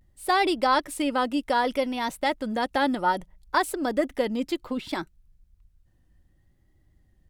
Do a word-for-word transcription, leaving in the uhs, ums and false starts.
साढ़ी गाह्क सेवा गी काल करने आस्तै तुं'दा धन्नवाद। अस मदद करने च खुश आं।